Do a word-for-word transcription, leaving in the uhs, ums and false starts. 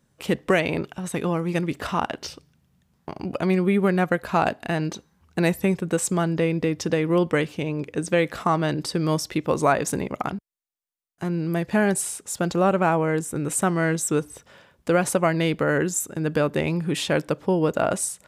kid brain, I was like, oh, are we going to be caught? I mean, we were never caught. And and I think that this mundane day-to-day rule breaking is very common to most people's lives in Iran. And my parents spent a lot of hours in the summers with the rest of our neighbors in the building who shared the pool with us.